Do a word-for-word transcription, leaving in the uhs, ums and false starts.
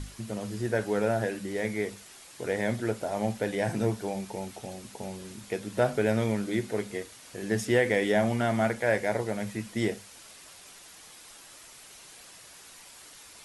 Yo no sé si te acuerdas el día que, por ejemplo, estábamos peleando con, con, con, con, que tú estabas peleando con Luis porque él decía que había una marca de carro que no existía.